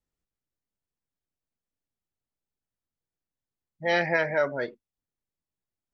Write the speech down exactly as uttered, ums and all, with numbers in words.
হ্যাঁ হ্যাঁ হ্যাঁ ভাই।